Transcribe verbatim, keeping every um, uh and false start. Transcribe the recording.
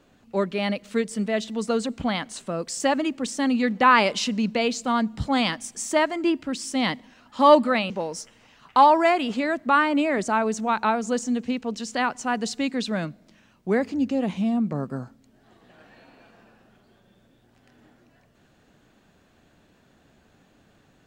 Organic fruits and vegetables, those are plants, folks. seventy percent of your diet should be based on plants. seventy percent whole grains. Already here at Bioneers, I was, I was listening to people just outside the speaker's room. Where can you get a hamburger?